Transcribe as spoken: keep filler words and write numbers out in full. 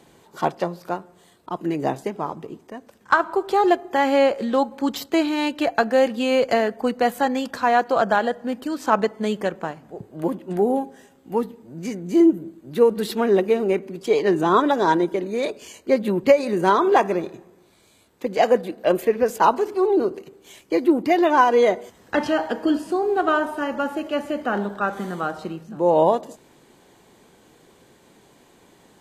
खर्चा उसका अपने घर से बाप भेजता था। आपको क्या लगता है, लोग पूछते हैं कि अगर ये आ, कोई पैसा नहीं खाया तो अदालत में क्यों साबित नहीं कर पाए? वो वो वो जिन जो दुश्मन लगे होंगे पीछे इल्जाम लगाने के लिए, ये झूठे इल्जाम लग रहे हैं, फिर अगर फिर फिर साबित क्यों नहीं होते? ये झूठे लगा रहे हैं। अच्छा, कुलसूम नवाज साहिबा से कैसे ताल्लुकात है नवाज शरीफ साहब? बहुत